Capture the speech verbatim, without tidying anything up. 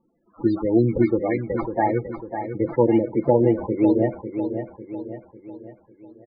fins a un gigabyte d'espai de forma totalment segura.